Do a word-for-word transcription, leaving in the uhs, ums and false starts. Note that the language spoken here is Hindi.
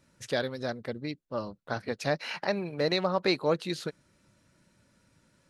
इसके बारे में जानकर भी अ, काफी अच्छा है। एंड मैंने वहां पे एक और चीज सुनी